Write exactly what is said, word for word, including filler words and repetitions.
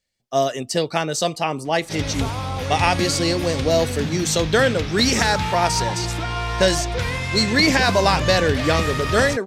uh, until kind of sometimes life hits you. But obviously it went well for you. So during the rehab process, because we rehab a lot better younger, but during the